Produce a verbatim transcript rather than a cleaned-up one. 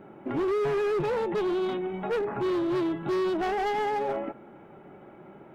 जिंदगी उसी की है।